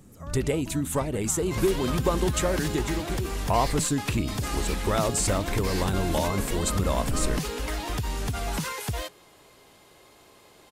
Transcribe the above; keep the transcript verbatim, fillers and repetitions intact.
Today through Friday, save big when you bundle Charter Digital Pay. Officer Keith was a proud South Carolina law enforcement officer.